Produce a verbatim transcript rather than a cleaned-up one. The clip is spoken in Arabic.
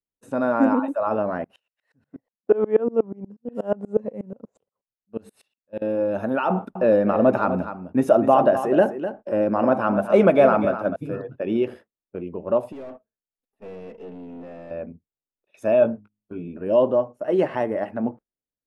بس أنا عايز ألعبها معاكِ. طب يالّا بينا، أنا قاعدة زهقانة أصلًا. بُصّي، آآ هنلعب آآ معلومات عامة، نسأل بعض أسئلة آآ معلومات عامة في أي مجال عامةً، في التاريخ، في الجغرافيا، في ال الحساب، في الرياضة، في أي حاجة إحنا ممكن